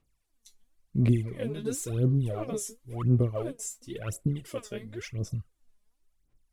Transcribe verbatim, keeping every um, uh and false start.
Gegen Ende desselben Jahres wurden bereits die ersten Mietverträge geschlossen.